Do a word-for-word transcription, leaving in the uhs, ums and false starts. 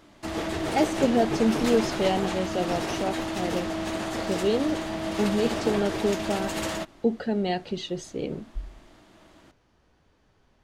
Es gehört zum Biosphärenreservat Schorfheide-Chorin und nicht zum Naturpark Uckermärkische Seen.